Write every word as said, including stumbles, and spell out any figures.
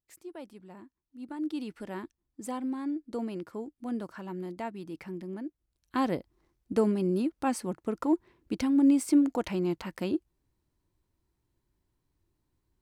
टेक्सनि बायदिब्ला, बिबानगिरिफोरा जार्मान डमेइनखौ बन्द खालामनो दाबि दैखांदोंमोन आरो डमेइननि पासवर्डफोरखौ बिथांमोन्निसिम गथायनो थाखाय